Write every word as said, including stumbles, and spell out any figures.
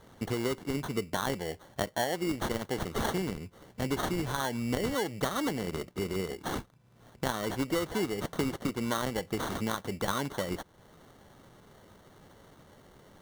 to look into the Bible at all the examples of sinning and to see how male-dominated it is. Now, as we go through this, please keep in mind that this is not to downplay